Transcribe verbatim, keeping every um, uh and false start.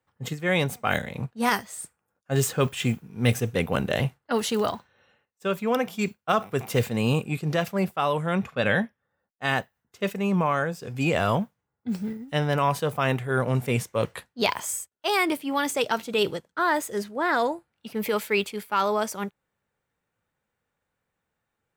And she's very inspiring. Yes. I just hope she makes it big one day. Oh, she will. So if you want to keep up with Tiffany, you can definitely follow her on Twitter at Tiffany Mars V O. Mm-hmm. And then also find her on Facebook. Yes. And if you want to stay up to date with us as well, you can feel free to follow us on